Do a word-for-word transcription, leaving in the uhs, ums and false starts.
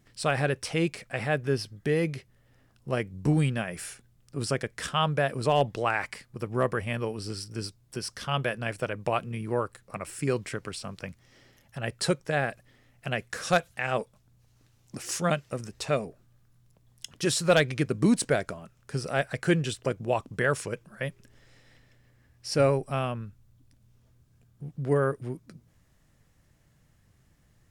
So I had to take, I had this big like Bowie knife. It was like a combat, it was all black with a rubber handle. It was this, this, this combat knife that I bought in New York on a field trip or something. And I took that and I cut out the front of the toe just so that I could get the boots back on. Cause I, I couldn't just like walk barefoot. Right. So, um, we're,